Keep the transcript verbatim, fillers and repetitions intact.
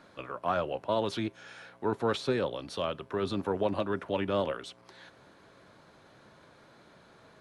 under Iowa policy were for sale inside the prison for one hundred twenty dollars.